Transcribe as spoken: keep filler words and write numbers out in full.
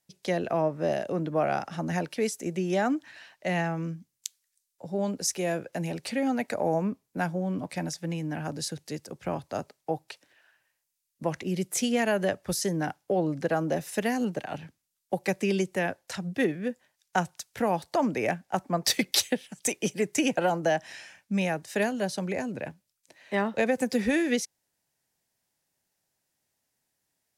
artikel av eh, underbara Hanna Hellqvist i D N. Eh, hon skrev en hel krönika om när hon och hennes väninnor hade suttit och pratat och varit irriterade på sina åldrande föräldrar. Och att det är lite tabu att prata om det. Att man tycker att det är irriterande med föräldrar som blir äldre. Ja. Och jag vet inte hur vi